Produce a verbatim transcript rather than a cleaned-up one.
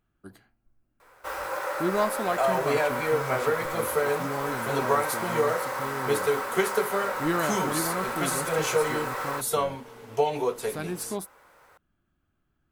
We would also like to uh, we have here my very good friend from the Bronx, New York, Mister Christopher Cruz. Chris is going to show you some bongo techniques.